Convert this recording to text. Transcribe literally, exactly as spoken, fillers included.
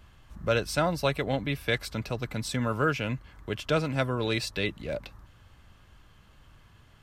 But it sounds like it won't be fixed until the consumer version, which doesn't have a release date yet.